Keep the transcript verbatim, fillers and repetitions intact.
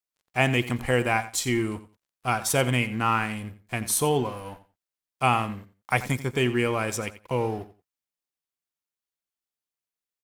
and they compare that to uh, seven, eight, nine, and Solo, um, I think that they realize like, oh,